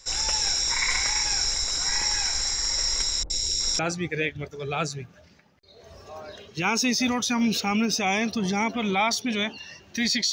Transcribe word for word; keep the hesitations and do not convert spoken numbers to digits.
लाजमी करें एक मरतबा, लाजमी। यहाँ से इसी रोड से हम सामने से आए हैं तो यहाँ पर लास्ट में जो है थ्री सिक्सटी